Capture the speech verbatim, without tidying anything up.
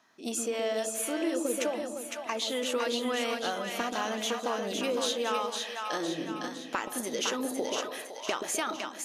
一些思虑会重，还是说因为呃发达了之后，你越是要嗯把自己的生活表象